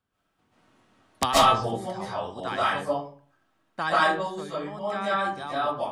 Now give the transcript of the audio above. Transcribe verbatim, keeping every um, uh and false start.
八號風球好大風，大埔瑞安街而家